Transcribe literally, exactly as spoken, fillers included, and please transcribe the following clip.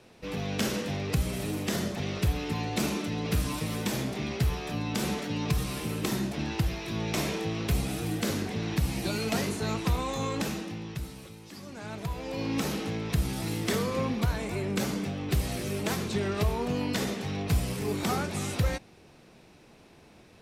your own.